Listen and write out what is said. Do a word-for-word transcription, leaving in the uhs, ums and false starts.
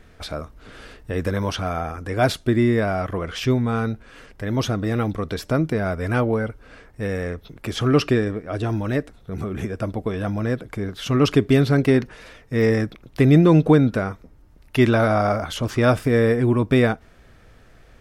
pasado. Y ahí tenemos a De Gasperi, a Robert Schuman, tenemos también a un protestante, a Adenauer, eh, que son los que, a Jean Monnet, no me olvidé tampoco de Jean Monnet, que son los que piensan que, eh, teniendo en cuenta que la sociedad eh, europea